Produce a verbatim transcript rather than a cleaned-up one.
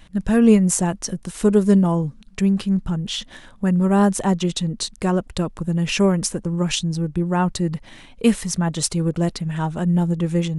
Napoleon sat at the foot of the knoll, drinking punch, when Murad's adjutant galloped up with an assurance that the Russians would be routed if His Majesty would let him have another division.